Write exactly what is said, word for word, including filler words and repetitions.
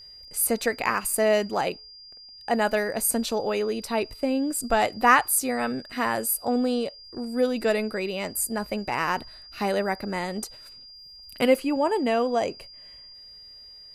citric acid, like another essential oily type things. But that serum has only really good ingredients, nothing bad. Highly recommend. And if you want to know, like,